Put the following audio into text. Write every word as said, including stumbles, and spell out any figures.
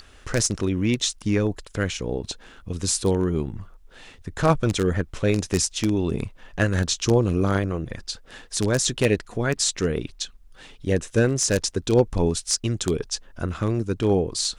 presently reached the oak threshold of the storeroom. The carpenter had planed this duly, and had drawn a line on it, so as to get it quite straight. He had then set the doorposts into it, and hung the doors.